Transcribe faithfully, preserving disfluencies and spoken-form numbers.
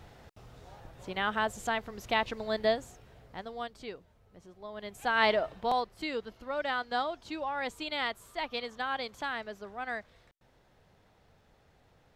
So he now has the sign from his catcher, Melendez. And the one two. Misses low and inside. Ball two. The throwdown, though, to Aracena at second is not in time as the runner